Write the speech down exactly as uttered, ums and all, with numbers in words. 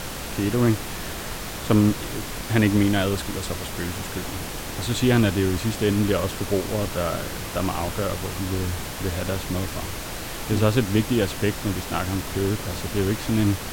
catering, som han ikke mener adskiller sig fra spøgelseskøkken. Og så siger han, at det jo i sidste ende bliver også forbrugere, der, der må afgøre, hvor de vil, vil have deres mad fra. Det er så også et vigtigt aspekt, når vi snakker om kød. Altså, det er jo ikke sådan en